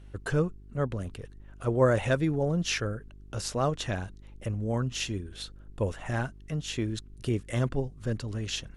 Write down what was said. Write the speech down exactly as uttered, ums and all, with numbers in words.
nor coat nor blanket. I wore a heavy woolen shirt, a slouch hat, and worn shoes. Both hat and shoes gave ample ventilation.